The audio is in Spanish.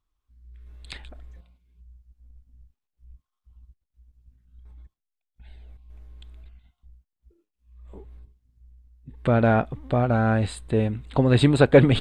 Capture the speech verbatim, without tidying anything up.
para, para este, como decimos acá en México,